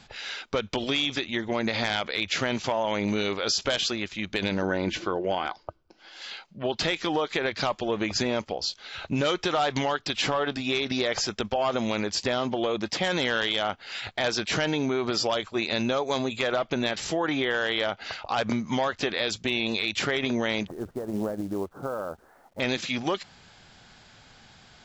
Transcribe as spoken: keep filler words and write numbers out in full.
but believe that you're going to have a trend-following move, especially if you've been in a range for a while. We'll take a look at a couple of examples. Note that I've marked the chart of the A D X at the bottom when it's down below the ten area as a trending move is likely, and note when we get up in that forty area, I've marked it as being a trading range is getting ready to occur. And if you look